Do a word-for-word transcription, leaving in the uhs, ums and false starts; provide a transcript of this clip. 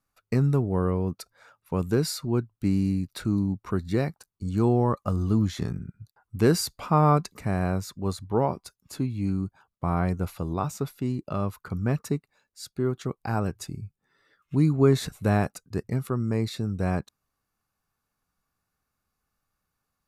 in the world, for this would be to project your illusion. This podcast was brought to you by the philosophy of Kemetic spirituality. We wish that the information that